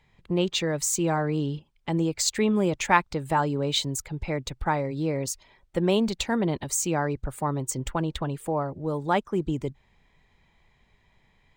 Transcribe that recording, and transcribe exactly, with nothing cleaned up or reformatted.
nature of C R E, and the extremely attractive valuations compared to prior years, the main determinant of C R E performance in twenty twenty-four will likely be the